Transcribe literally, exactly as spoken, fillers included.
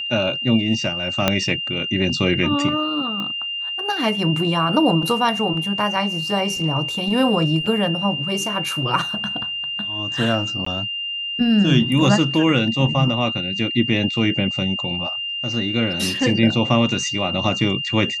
呃用音响来放一些歌，一边做一边听。啊，那还挺不一样。那我们做饭的时候，我们就大家一起坐在一起聊天，因为我一个人的话，我不会下厨啦。哦，这样子吗？对，嗯，如果是我们多人做饭的话，可能就一边做一边分工吧。但是一个人静是的。静做饭或者洗碗的话就，就会